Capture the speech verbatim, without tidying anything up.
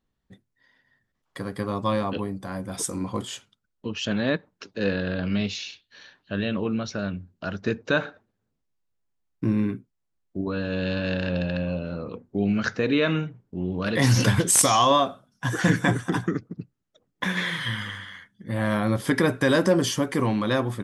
كده كده هضيع بوينت عادي احسن ما اخدش. اوبشنات، آه ماشي. خلينا نقول مثلا ارتيتا امم و ومختاريان واليكس انت سانشيز. صعبة. يعني انا الفكرة التلاتة مش فاكر هم لعبوا في